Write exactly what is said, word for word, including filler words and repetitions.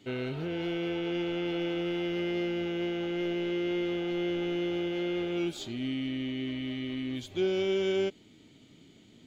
Existe